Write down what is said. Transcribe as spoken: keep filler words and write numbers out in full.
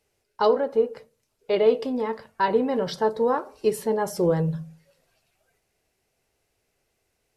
Aurretik, eraikinak Arimen Ostatua izena zuen.